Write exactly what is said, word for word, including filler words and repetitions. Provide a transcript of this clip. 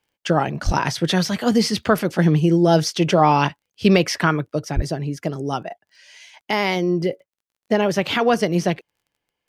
drawing class, which I was like, oh, this is perfect for him. He loves to draw. He makes comic books on his own. He's going to love it. And then I was like, how was it? And he's like,